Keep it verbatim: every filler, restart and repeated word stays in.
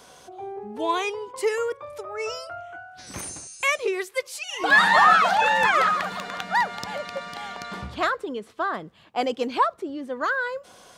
One, two, three, and here's the cheese! Counting is fun, and it can help to use a rhyme.